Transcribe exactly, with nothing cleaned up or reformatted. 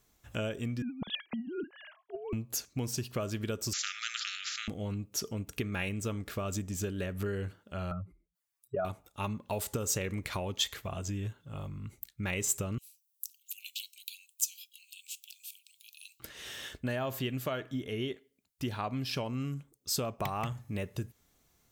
äh, in diesem Spiel und muss sich quasi wieder zusammenraufen und, und gemeinsam quasi diese Level äh, ja, am, auf derselben Couch quasi ähm, meistern. Naja, auf jeden Fall E A, die haben schon so ein paar nette